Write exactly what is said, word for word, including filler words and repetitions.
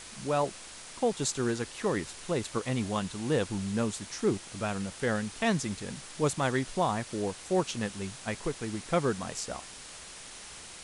Well, Colchester is a curious place for anyone to live who knows the truth about an affair in Kensington, was my reply, for fortunately I quickly recovered myself.